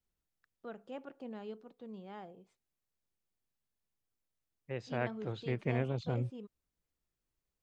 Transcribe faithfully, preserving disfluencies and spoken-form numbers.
¿Por qué? Porque no hay oportunidades y la Exacto, sí, justicia tienes es razón. pésima.